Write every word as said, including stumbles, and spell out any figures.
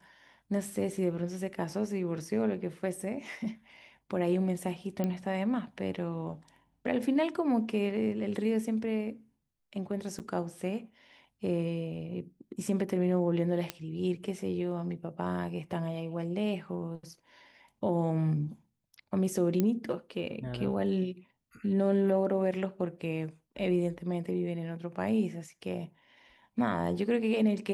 No sé si de pronto se casó, se divorció o lo que fuese. Por ahí un mensajito no está de más, pero, pero al final como que el, el río siempre encuentra su cauce, eh, y siempre termino volviéndole a escribir, qué sé yo, a mi papá que están allá igual lejos, o, mm, o a mis sobrinitos que, que Claro. igual no logro verlos porque evidentemente viven en otro país, así que nada, yo creo que en el que